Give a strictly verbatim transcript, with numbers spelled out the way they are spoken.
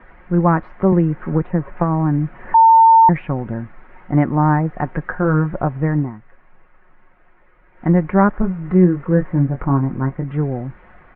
We watch the leaf which has fallen on their shoulder, and it lies at the curve of their neck, and a drop of dew glistens upon it like a jewel.